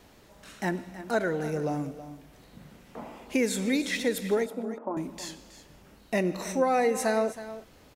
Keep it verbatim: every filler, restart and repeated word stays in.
and utterly alone. He has reached his breaking point and cries out,